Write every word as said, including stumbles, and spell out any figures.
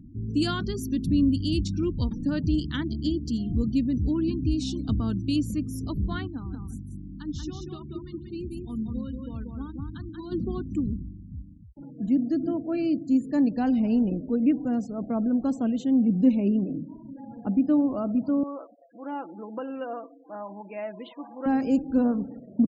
The artists between the age group of thirty and eighty were given orientation about basics of fine arts and shown documentaries on World War One and World War Two. युद्ध तो कोई चीज़ का निकाल है ही नहीं, कोई भी problem का सॉल्यूशन युद्ध है ही नहीं। अभी तो अभी तो पूरा ग्लोबल हो गया है, विश्व पूरा एक